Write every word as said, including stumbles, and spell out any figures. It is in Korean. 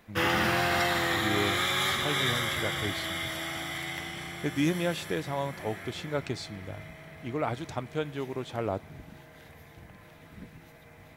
우리의 삶의 현실이 앞에 있습니다. 느헤미야 시대의 상황은 더욱더 심각했습니다. 이걸 아주 단편적으로 잘 나,